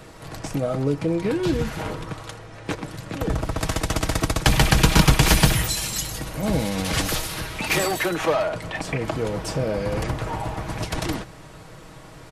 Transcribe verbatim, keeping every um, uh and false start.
It's not looking good. Oh. Kill confirmed. Take your tag.